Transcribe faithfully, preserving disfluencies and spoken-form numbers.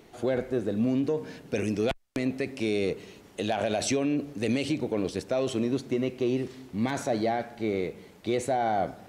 fuertes del mundo, pero indudablemente que la relación de México con los Estados Unidos tiene que ir más allá que, que esa